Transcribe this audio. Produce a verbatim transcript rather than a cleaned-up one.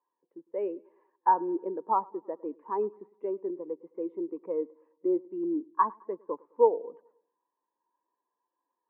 to say um, in the past is that they're trying to strengthen the legislation because there's been aspects of fraud.